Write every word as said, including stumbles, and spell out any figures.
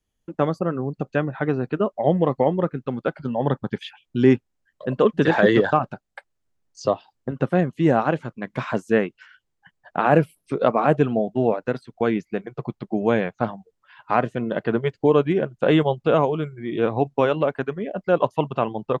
انت مثلا وانت بتعمل حاجه زي كده، عمرك عمرك انت متاكد ان عمرك ما تفشل. ليه؟ انت قلت دي دي الحته حقيقة. بتاعتك. صح. انت فاهم فيها، عارف هتنجحها ازاي، عارف ابعاد الموضوع درس كويس لان انت كنت جواه فاهمه. عارف ان اكاديميه كوره دي، أنا في اي منطقه هقول ان هوبا يلا اكاديميه، هتلاقي الاطفال بتاع المنطقه